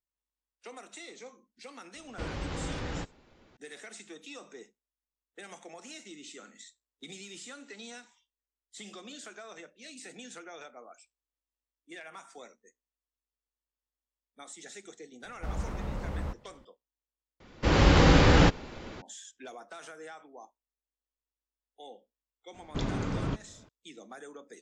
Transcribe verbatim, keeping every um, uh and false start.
Yo marché, yo, yo mandé una de las divisiones del ejército etíope. Éramos como diez divisiones. Y mi división tenía cinco mil soldados de a pie y seis mil soldados de a caballo. Y era la más fuerte. No, sí, ya sé que usted es linda. No, la más fuerte militarmente, tonto. La batalla de Adwa. O cómo montar aviones y domar europeos.